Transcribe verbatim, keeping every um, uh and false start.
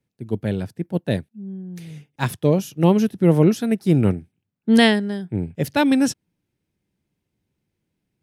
την κοπέλα αυτή ποτέ. Mm. Αυτός νόμιζε ότι πυροβολούσαν εκείνον. Ναι, ναι. Mm. Εφτά μήνες